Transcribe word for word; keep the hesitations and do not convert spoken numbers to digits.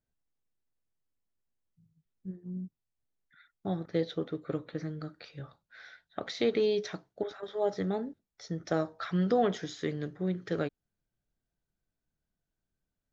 음. 어 네. 저도 그렇게 생각해요. 확실히 작고 사소하지만 진짜 감동을 줄 수 있는 포인트가